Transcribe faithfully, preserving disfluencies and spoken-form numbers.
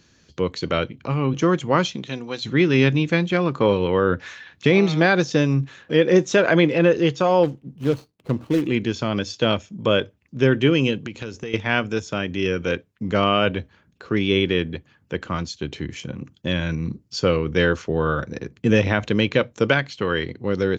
books about, oh, George Washington was really an evangelical, or James uh, Madison. It, it's, I mean, and it, it's all just completely dishonest stuff, but they're doing it because they have this idea that God created the Constitution. And so therefore they have to make up the backstory, whether